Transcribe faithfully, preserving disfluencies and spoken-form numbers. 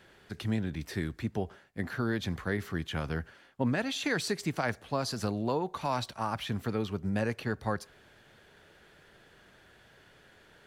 The community too. People encourage and pray for each other. Well, Medi-Share sixty-five plus is a low-cost option for those with Medicare Parts